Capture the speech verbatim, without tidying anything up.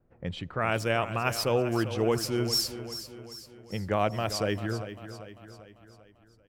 And she cries out, my soul rejoices in God my Savior.